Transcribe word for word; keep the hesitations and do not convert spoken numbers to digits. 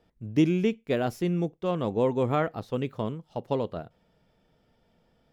দিল্লীক কেৰাচিন মুক্ত নগৰ গঢ়াৰ আঁচনিখন সফলতা